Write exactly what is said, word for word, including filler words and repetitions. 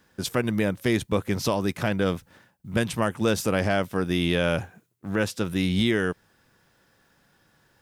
has friended me on Facebook and saw the kind of benchmark list that I have for the uh, rest of the year.